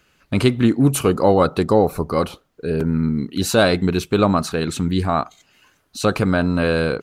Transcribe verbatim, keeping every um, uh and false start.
man kan ikke blive utryg over, at det går for godt. Øhm, især ikke med det spillermateriale, som vi har. Så kan man, øh,